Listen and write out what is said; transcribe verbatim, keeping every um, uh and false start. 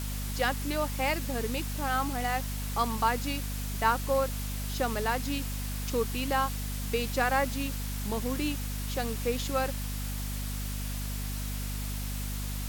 ज्यांतल्यो हेर धर्मीक थळां म्हळ्यार अंबाजी, डाकोर, शमलाजी, छोटीला, बेचाराजी, महुडी, शंखेश्वर,